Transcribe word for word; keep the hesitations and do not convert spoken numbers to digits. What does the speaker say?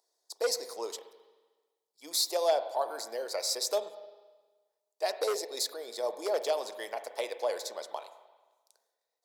It's basically collusion. You still have partners and there's a system. That basically screams, you know, we have a gentleman's agreement not to pay the players too much money.